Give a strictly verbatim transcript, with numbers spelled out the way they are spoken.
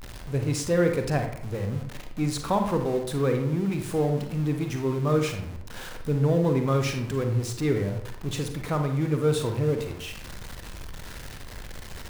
The hysteric attack, then, is comparable to a newly formed individual emotion, the normal emotion to an hysteria which has become a universal heritage.